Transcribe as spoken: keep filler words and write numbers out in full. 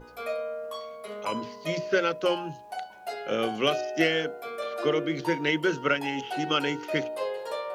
A mstí se na tom vlastně, skoro bych řekl, nejbezbranějším a nejkřehčím